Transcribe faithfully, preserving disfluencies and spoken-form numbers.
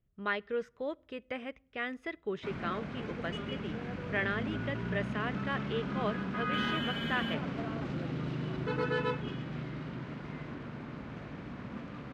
Microscope के तहत cancer कोशिकाओं की उपस्थिति प्रणालीगत प्रसार का एक और भविष्यवक्ता है।